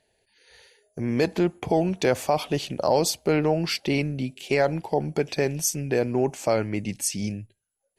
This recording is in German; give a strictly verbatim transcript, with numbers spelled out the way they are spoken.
Im Mittelpunkt der fachlichen Ausbildung stehen die Kernkompetenzen der Notfallmedizin.